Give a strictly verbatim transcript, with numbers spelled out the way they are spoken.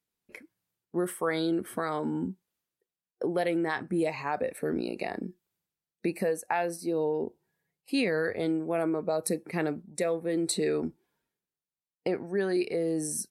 refrain from letting that be a habit for me again. Because as you'll hear in what I'm about to kind of delve into, it really is